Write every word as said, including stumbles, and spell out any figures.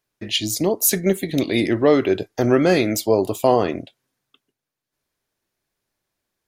The ridge is not significantly eroded and remains well defined.